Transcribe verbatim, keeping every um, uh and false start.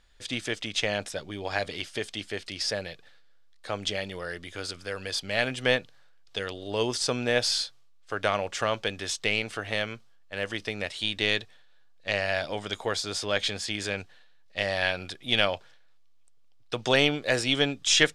fifty fifty chance that we will have a fifty fifty Senate come January because of their mismanagement, their loathsomeness for Donald Trump and disdain for him and everything that he did uh, over the course of this election season. And, you know, the blame has even shifted